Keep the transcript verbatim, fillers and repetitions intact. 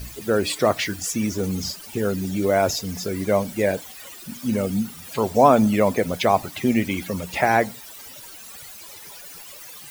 very structured seasons here in the U S, and so you don't get, you know, for one, you don't get much opportunity from a tag